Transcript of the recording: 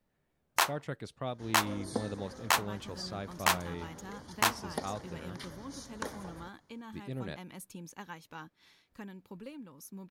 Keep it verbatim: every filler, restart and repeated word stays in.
Star Trek is probably one of the most influential sci-fi pieces out there. Die Internet.